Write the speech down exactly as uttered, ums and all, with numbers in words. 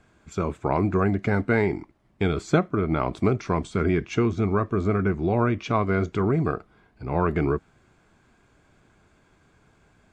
himself from during the campaign. In a separate announcement, Trump said he had chosen Representative Lori Chavez DeRemer, an Oregon Republican.